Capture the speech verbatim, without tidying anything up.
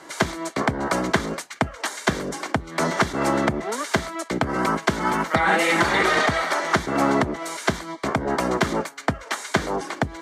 Friday night.